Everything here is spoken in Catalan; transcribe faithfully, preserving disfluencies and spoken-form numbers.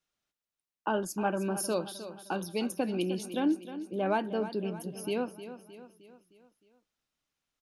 Els marmessors, els béns que administren, llevat d'autorització.